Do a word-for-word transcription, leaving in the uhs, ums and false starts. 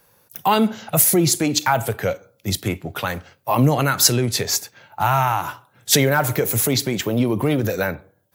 I'm a free speech advocate, these people claim, but I'm not an absolutist. Ah, so you're an advocate for free speech when you agree with it then?